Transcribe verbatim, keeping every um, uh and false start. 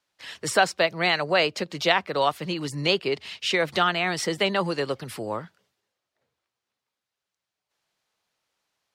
The suspect ran away, took the jacket off, and he was naked. Sheriff Don Aaron says they know who they're looking for.